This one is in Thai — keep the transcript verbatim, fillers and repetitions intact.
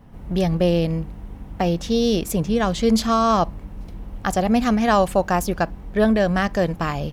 เบี่ยงเบนไปที่สิ่งที่เราชื่นชอบอาจจะได้ไม่ทำให้เราโฟกัสอยู่กับเรื่องเดิมมากเกินไป